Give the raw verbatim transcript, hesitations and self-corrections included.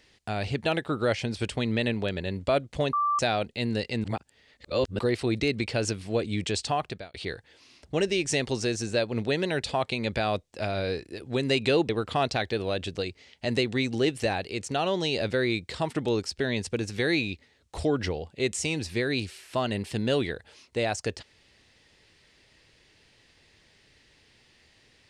uh, hypnotic regressions between men and women. And Bud points out in the in the, oh, grateful he did because of what you just talked about here. One of the examples is is that when women are talking about uh, when they go, they were contacted allegedly, and they relive that, it's not only a very comfortable experience, but it's very cordial. It seems very fun and familiar. They ask a